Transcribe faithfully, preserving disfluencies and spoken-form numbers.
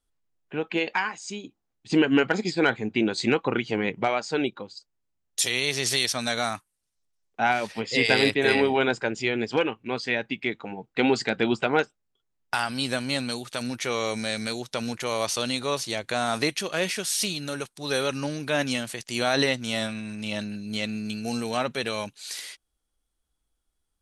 Creo que, ah, sí, sí, me, me parece que son argentinos, si no, corrígeme, Babasónicos. Sí, sí, sí, son de acá. Ah, pues sí, también tienen muy Este, buenas canciones. Bueno, no sé, a ti qué, como, ¿qué música te gusta más? a mí también me gusta mucho, me, me gusta mucho Babasónicos y acá, de hecho, a ellos sí no los pude ver nunca, ni en festivales, ni en, ni en, ni en ningún lugar, pero